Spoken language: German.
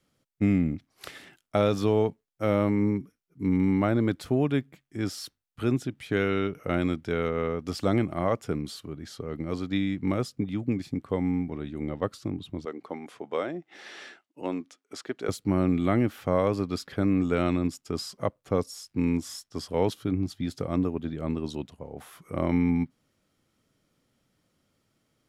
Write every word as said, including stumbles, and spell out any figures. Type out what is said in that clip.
Hm. Also, ähm, meine Methodik ist prinzipiell eine der des langen Atems, würde ich sagen. Also, die meisten Jugendlichen kommen oder jungen Erwachsenen, muss man sagen, kommen vorbei und es gibt erst mal 'ne lange Phase des Kennenlernens, des Abtastens, des Rausfindens, wie ist der andere oder die andere so drauf. Ähm